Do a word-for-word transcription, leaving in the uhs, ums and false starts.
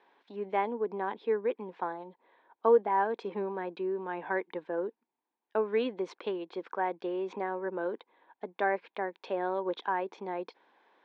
You then would not here written find, O thou to whom I do my heart devote. O read this page of glad days now remote, a dark, dark tale which I to-night